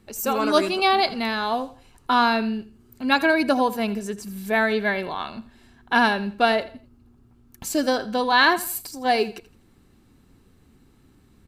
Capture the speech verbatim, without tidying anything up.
So I'm looking at it now. Um, I'm not going to read the whole thing because it's very, very long. Um, but so the, the last, like,